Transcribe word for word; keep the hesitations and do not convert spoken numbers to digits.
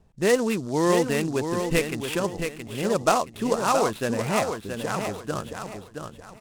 Then we whirled then we in with whirled the pick and shovel. In about two hours and a half, the job was done.